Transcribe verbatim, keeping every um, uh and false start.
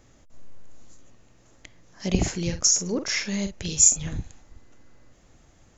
рефлекс лучшая песня